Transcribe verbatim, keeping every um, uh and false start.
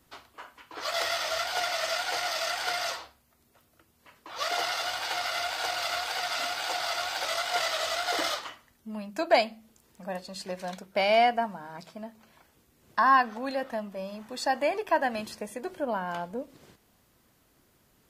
Muito bem. Agora a gente levanta o pé da máquina, a agulha também, puxa delicadamente o tecido para o lado.